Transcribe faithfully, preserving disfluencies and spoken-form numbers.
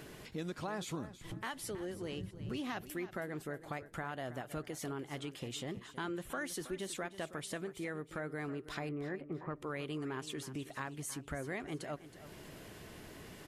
in the classroom? Absolutely. We have three programs we're quite proud of that focus in on education. Um, the first is we just wrapped up our seventh year of a program we pioneered, incorporating the Masters of Beef Advocacy program into Oklahoma.